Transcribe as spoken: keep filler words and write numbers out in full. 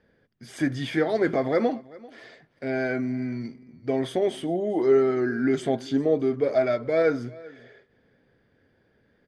C'est différent, mais pas vraiment. Euh, Dans le sens où euh, le sentiment de ba- à la base